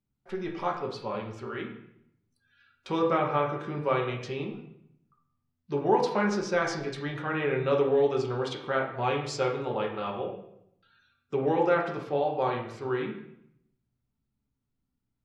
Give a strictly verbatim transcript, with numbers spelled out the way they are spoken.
After the Apocalypse, Volume three, Toilet-Bound Hanako-kun, Volume eighteen, The World's Finest Assassin Gets Reincarnated in Another World as an Aristocrat, Volume seven, the light novel, The World After the Fall, Volume three,